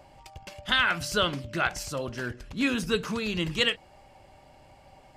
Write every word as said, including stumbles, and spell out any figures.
Have some guts, soldier. Use the queen and get it.